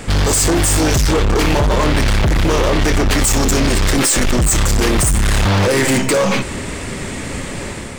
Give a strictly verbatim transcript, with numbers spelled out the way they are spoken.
Was willst du, ich bleib immer an dich. Guck mal an, Digga, Beats, wo du nicht klingst, wie du zu klingst. Ey, wie geil.